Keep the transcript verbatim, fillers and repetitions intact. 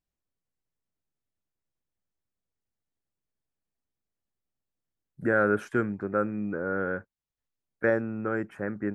Ja, das stimmt. Und dann äh, werden neue Champions